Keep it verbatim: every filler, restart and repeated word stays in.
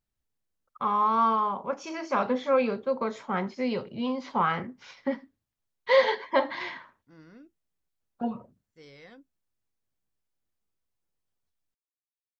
哦，我其实小的时候有坐过船，就是有晕船。Mm,我sì.